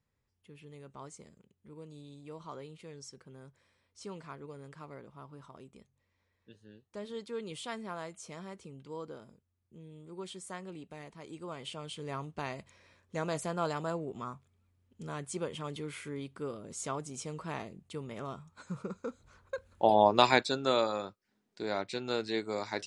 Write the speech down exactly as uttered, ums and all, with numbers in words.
就是那个保险，如果你有好的 insurance， 可能信用卡如果能 cover 的话会好一点。嗯哼。但是就是你算下来钱还挺多的，嗯，如果是三个礼拜，它一个晚上是两百两百三到两百五嘛，那基本上就是一个小几千块就没了。哦，那还真的，对啊，真的这个还